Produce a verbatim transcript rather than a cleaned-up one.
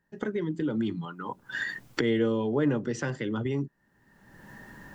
prácticamente lo mismo, ¿no? Pero bueno, pues Ángel, más bien